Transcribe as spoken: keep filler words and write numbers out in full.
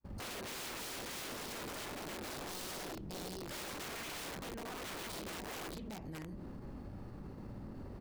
ดีไม่รู้ว่าคิดแบบนั้น